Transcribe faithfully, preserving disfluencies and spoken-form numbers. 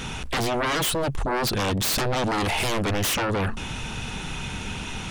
As he rose from the pool's edge, somebody laid a hand on his shoulder.